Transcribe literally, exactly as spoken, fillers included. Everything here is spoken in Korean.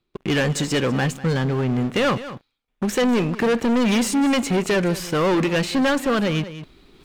이런 주제로 말씀을 나누고 있는데요. 목사님, 그렇다면 예수님의 제자로서 우리가 신앙생활을